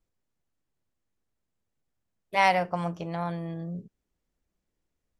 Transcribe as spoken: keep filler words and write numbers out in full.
Claro, como que no.